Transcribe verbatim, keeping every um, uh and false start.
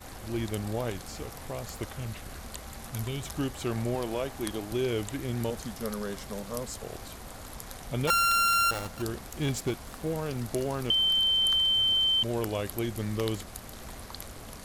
than whites across the country. And those groups are more likely to live in multi-generational households. Another factor is that foreign-born are more likely than those